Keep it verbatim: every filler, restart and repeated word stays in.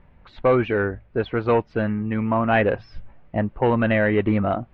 exposure, this results in pneumonitis and pulmonary edema.